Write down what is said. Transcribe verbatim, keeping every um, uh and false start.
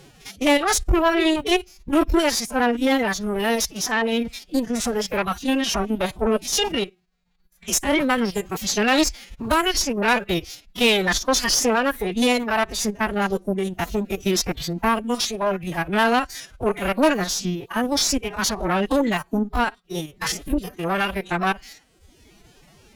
Y además probablemente no puedas estar al día de las novedades que salen, incluso desgrabaciones o dudas, por lo que siempre estar en manos de profesionales van a asegurarte que las cosas se van a hacer bien, van a presentar la documentación que tienes que presentar, no se va a olvidar nada, porque recuerda, si algo se te pasa por alto, la culpa eh, la se tuya, te van a reclamar